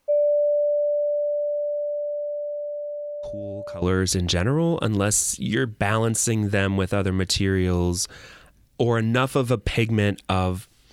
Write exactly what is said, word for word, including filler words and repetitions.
cool colors in general, unless you're balancing them with other materials or enough of a pigment of